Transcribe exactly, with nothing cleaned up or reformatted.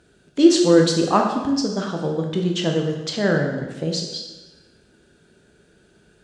These words the occupants of the hovel looked at each other with terror in their faces.